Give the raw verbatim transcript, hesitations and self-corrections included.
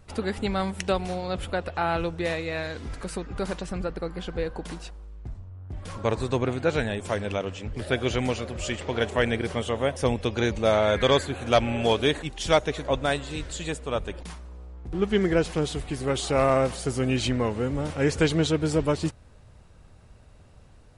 których nie mam w domu na przykład, a lubię je, tylko są trochę czasem za drogie, żeby je kupić. Bardzo dobre wydarzenia i fajne dla rodzin. Do tego, że można tu przyjść pograć fajne gry planszowe. Są to gry dla dorosłych i dla młodych. I trzylatek się odnajdzie i trzydziestolatek. Lubimy grać w planszówki, zwłaszcza w sezonie zimowym, a jesteśmy, żeby zobaczyć